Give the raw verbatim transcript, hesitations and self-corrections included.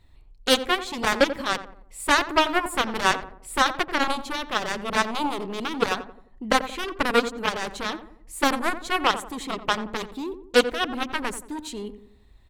एका शिलालेखात सातवाहन सम्राट सातकर्णीच्या कारागिरांनी निर्मिलेल्या दक्षिण प्रवेशद्वाराच्या सर्वोच्च वास्तुशिल्पांपैकी एका भेटवस्तूची